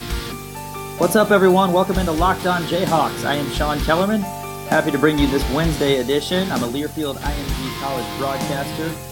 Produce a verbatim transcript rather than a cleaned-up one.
What's up, everyone? Welcome into Locked On Jayhawks. I am Sean Kellerman. Happy to bring you this Wednesday edition. I'm a Learfield I M G College broadcaster